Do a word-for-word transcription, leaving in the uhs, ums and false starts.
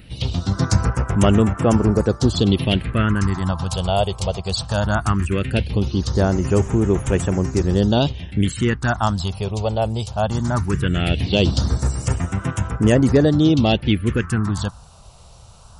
Manomboka mirongatra kosa ny fandrimpahana ny renavoajanahary eto Madagasikara amin'izao akatoko ny fifidiany izao koa ireo firaisamonim-pirenena misehatra amin'izay fiarovana amin'ny harena voajanahary izay. Ny any ivelany maty vokatry ny loza